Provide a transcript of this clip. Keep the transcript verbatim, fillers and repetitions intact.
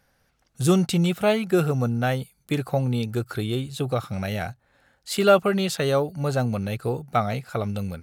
जुनथिनिफ्राय गोहो मोन्नाय बिरखंनि गोख्रैयै जौगाखांनाया सिलाफोरनि सायाव मोजां मोन्नायखौ बाङाइ खालामदोंमोन।